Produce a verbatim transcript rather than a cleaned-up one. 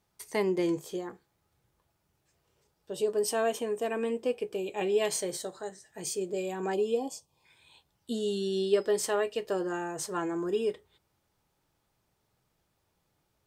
ascendencia. Pues yo pensaba sinceramente que te, había seis hojas así de amarillas y yo pensaba que todas van a morir.